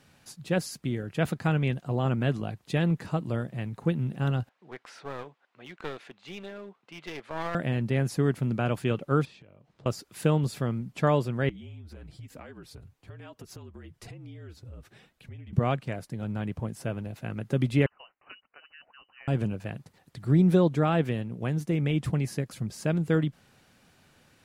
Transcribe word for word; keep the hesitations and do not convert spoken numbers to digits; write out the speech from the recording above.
Jeff Spear, Jeff Economy and Alana Medlek, Jen Cutler and Quentin Anna Wixlow, Mayuka Fujino, D J Var, and Dan Seward from the Battlefield Earth show, plus films from Charles and Ray Eames and Heath Iverson. Turn out to celebrate ten years of community broadcasting on ninety point seven F M at W G X Drive-In event at the Greenville Drive-In, Wednesday, May twenty-sixth from seven thirty